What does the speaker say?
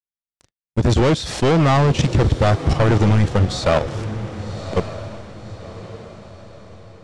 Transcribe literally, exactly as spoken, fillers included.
With his wife's full knowledge, he kept back part of the money for himself.